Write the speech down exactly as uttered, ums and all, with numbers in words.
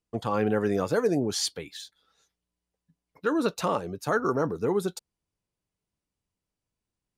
time and everything else. Everything was space. There was a time, it's hard to remember, there was a